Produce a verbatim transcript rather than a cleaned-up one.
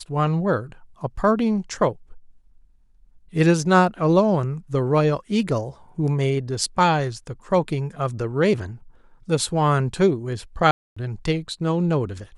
one word, a parting trope. It is not alone the royal eagle who may despise the croaking of the raven. The swan, too, is proud and takes no note of it.